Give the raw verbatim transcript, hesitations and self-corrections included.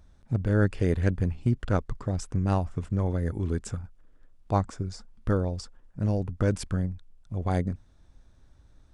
A barricade had been heaped up across the mouth of Novaya Ulica. Boxes, barrels, an old bed spring, a wagon.